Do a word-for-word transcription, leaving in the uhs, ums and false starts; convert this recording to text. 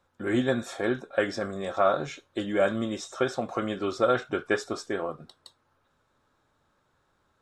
Le Ihlenfeld a examiné Raj et lui a administré son premier dosage de testostérone.